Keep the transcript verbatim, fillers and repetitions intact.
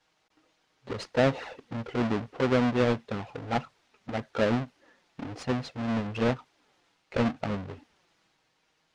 The staff included Program Director Mark McCoy and Sales Manager Ken Albe.